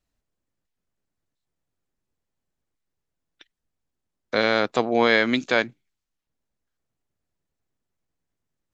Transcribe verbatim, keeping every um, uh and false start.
آه طب ومين تاني؟